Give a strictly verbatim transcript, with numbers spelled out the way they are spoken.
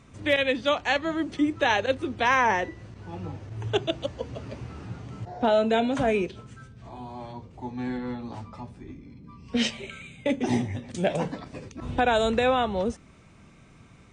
Spanish, don't ever repeat that. That's bad. ¿Cómo? ¿Para dónde vamos a ir? A comer la café. No. ¿Para dónde vamos?